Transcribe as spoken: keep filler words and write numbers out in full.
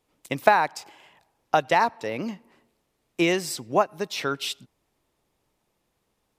In fact, adapting is what the church